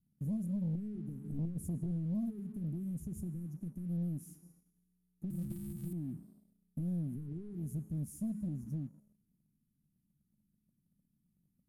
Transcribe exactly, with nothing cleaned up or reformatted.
visam mudar a nossa economia e também a sociedade catarinense. Com base em valores e princípios de